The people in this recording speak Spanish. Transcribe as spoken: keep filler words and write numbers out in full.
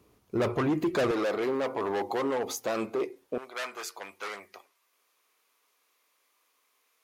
La política de la reina provocó no obstante un gran descontento.